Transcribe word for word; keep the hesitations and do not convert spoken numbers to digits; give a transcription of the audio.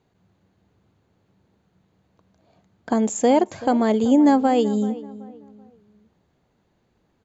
концерт хамали наваи